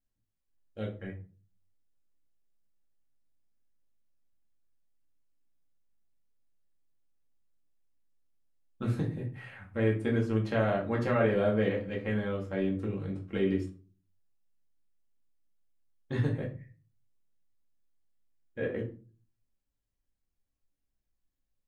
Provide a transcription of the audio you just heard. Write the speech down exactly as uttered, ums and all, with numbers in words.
Ok. Oye, tienes mucha, mucha variedad de, de géneros ahí en tu, en tu playlist. Eh,